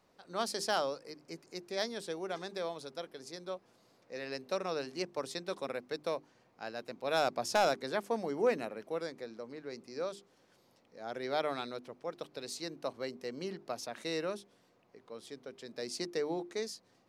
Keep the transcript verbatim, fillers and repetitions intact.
No ha cesado. Este año seguramente vamos a estar creciendo en el entorno del diez por ciento con respecto a la temporada pasada, que ya fue muy buena. Recuerden que el dos mil veintidós arribaron a nuestros puertos trescientos veinte mil pasajeros, eh, con ciento ochenta y siete buques,